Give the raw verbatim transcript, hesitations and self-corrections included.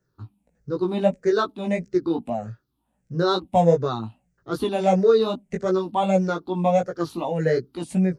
No kumilap-kilap no nagtikupa, no agpamaba, asilalamuyo ti panungpalan na kumbaga takas lauleg, kasumi